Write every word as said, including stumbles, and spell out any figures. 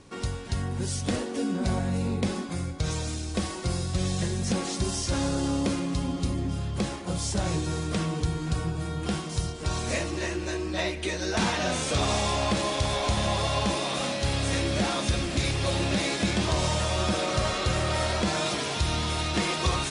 Let's get the night and touch the sound of silence, and in the naked light of soul, ten thousand people, maybe more, people